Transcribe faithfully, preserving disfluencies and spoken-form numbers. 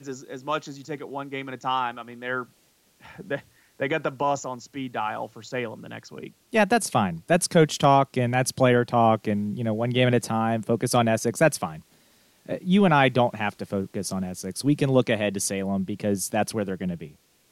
as as much as you take it one game at a time, I mean, they're they, they got the bus on speed dial for Salem the next week. Yeah, that's fine. That's coach talk and that's player talk, and you know, one game at a time. Focus on Essex. That's fine. Uh, you and I don't have to focus on Essex. We can look ahead to Salem because that's where they're going to be.